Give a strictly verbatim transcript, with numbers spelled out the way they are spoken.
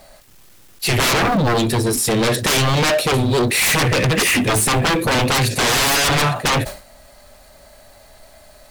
Tiveram muitas, assim, mas tem uma que eu, que eu sempre conto a história, ela é marcante